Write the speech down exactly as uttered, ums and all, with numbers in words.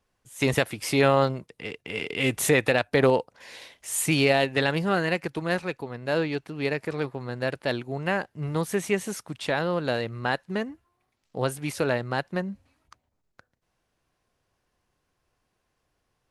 ciencia ficción, e- e- etcétera. Pero si ah, de la misma manera que tú me has recomendado, yo tuviera que recomendarte alguna, no sé si has escuchado la de Mad Men o has visto la de Mad Men.